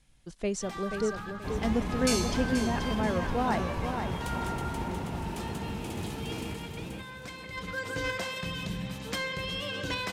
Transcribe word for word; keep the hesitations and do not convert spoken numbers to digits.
with face uplifted, and the three taking that for my reply.